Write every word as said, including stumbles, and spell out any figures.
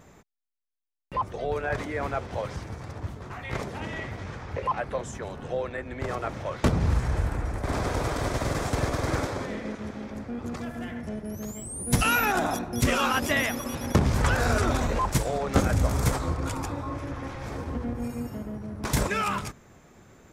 Drone allié en approche. Attention, drone ennemi en approche. Ah, tireur à terre. Drone en attente.